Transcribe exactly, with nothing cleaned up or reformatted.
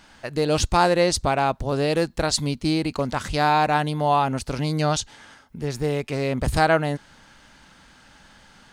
de los padres para poder transmitir y contagiar ánimo a nuestros niños desde que empezaron en